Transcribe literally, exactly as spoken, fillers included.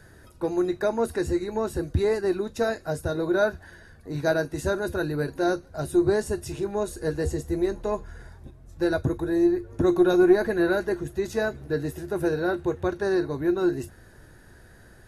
Comunicamos que seguimos en pie de lucha hasta lograr y garantizar nuestra libertad. A su vez, exigimos el desistimiento de la Procuraduría General de Justicia del Distrito Federal por parte del gobierno del distrito.